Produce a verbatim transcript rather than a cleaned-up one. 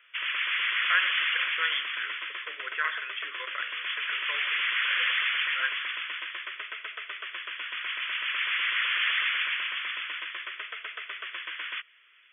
氨基甲酸因子可透过加成聚合反应生成高分子材料聚氨基。